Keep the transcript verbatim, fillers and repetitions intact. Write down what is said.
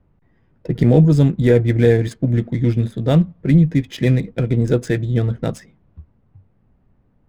Таким образом, я объявляю Республику Южный Судан принятой в члены Организации Объединенных Наций.